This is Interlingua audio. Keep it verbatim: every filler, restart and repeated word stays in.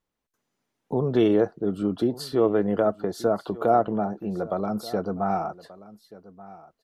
Un die le judicio venira pesar tu karma in le balantia de Maat.